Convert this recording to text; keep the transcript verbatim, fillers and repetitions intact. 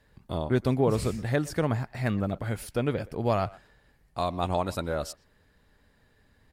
Ja. Du vet, de går och så helst ska de ha händerna på höften, du vet, och bara... Ja, man har nästan deras